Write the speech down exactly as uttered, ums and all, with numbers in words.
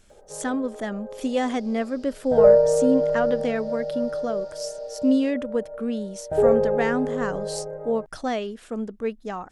Some of them Thea had never before seen out of their working clothes, smeared with grease from the roundhouse or clay from the brickyard.